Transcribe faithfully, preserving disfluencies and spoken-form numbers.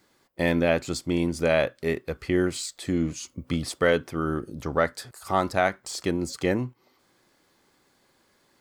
And that just means that it appears to be spread through direct contact, skin to skin.